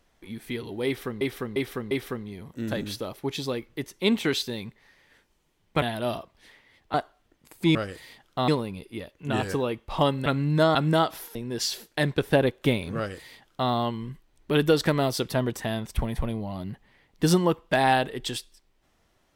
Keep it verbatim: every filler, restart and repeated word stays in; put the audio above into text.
you feel away from away from away from away from you type mm-hmm. stuff, which is like, it's interesting, but add up. I feel right. um, feeling it yet, not yeah. to like pun. I'm not. I'm not feeling this empathetic game. Right. Um, but it does come out September tenth, twenty twenty-one. Doesn't look bad. It just